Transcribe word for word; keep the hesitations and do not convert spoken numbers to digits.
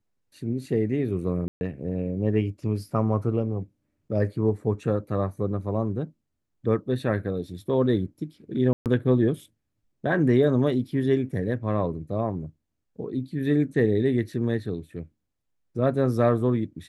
Şimdi şeydeyiz o zaman. Ee, nereye gittiğimizi tam hatırlamıyorum. Belki bu Foça taraflarına falandı. Dört beş arkadaş işte oraya gittik. Yine orada kalıyoruz. Ben de yanıma iki yüz elli T L para aldım, tamam mı? O iki yüz elli T L ile geçirmeye çalışıyorum. Zaten zar zor gitmiş.